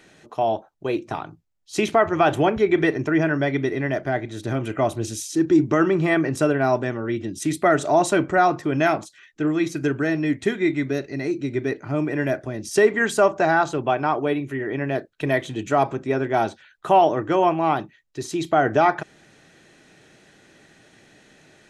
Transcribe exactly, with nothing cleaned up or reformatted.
call wait time. C Spire provides one gigabit and three hundred megabit internet packages to homes across Mississippi, Birmingham, and Southern Alabama regions. C Spire is also proud to announce the release of their brand new two gigabit and eight gigabit home internet plans. Save yourself the hassle by not waiting for your internet connection to drop with the other guys. Call or go online to c spire dot com.